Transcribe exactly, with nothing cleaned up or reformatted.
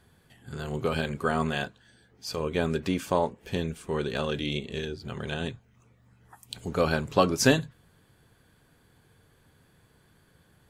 And then we'll go ahead and ground that. So again, the default pin for the L E D is number nine. We'll go ahead and plug this in.